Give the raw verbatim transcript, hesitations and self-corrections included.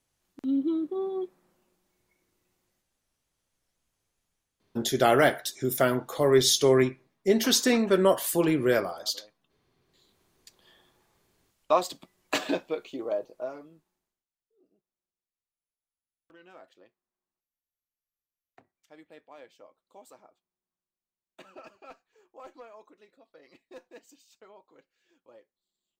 And to direct, who found Corey's story interesting but not fully realised. Last book you read? Um, I don't know, actually. Have you played Bioshock? Of course I have. Why am I awkwardly coughing? This is so awkward. Wait.